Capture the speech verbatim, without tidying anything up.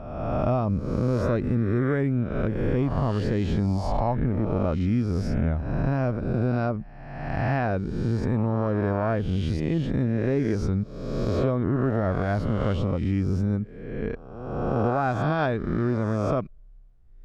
Um, just like integrating like faith conversations, talking to people about Jesus. Yeah. Have than I've had just in normal everyday life. And just in, in Vegas, and this young Uber driver asked me a question about Jesus, and then uh, last night the reason I bring this up.